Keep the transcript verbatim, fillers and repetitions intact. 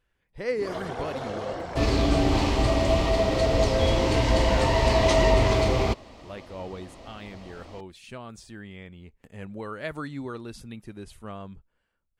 Hey everybody, welcome. Like always, I am your host, Sean Sirianni, and wherever you are listening to this from,